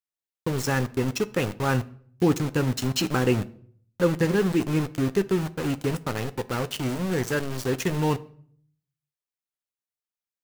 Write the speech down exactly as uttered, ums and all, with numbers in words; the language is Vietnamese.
không gian kiến trúc cảnh quan, khu trung tâm chính trị Ba Đình. Đồng thời đơn vị nghiên cứu tiếp thu các ý kiến phản ánh của báo chí, người dân, giới chuyên môn